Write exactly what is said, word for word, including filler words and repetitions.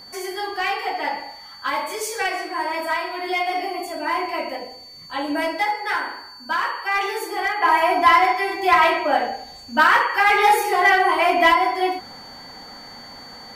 जिजाऊ काय करतात, आजी शिवाजी महाराज आई वडिलांना घराच्या बाहेर काढतात आणि म्हणतात ना, बाप काढलंस घराबाहेर दारात रडते आई पण, बाप काढलंस घराबाहेर दारात